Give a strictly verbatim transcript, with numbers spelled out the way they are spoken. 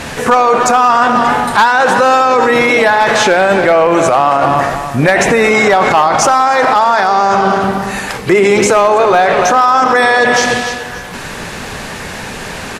Proton as the reaction goes on. Next the alkoxide ion, being so electron rich,